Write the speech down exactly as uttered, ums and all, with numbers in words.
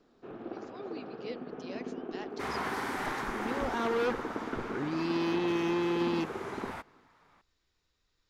Before we begin with the actual baptism, new hour, read.